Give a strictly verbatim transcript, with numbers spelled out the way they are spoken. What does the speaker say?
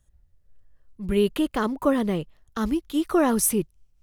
ব্ৰেকে কাম কৰা নাই। আমি কি কৰা উচিত?